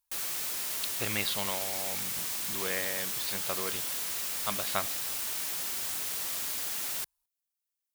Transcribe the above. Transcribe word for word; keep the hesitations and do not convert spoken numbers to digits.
per me sono due presentatori abbastanza